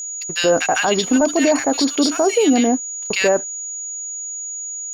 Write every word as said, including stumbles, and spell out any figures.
A gente não vai poder arcar com isso tudo sozinha, né? Porque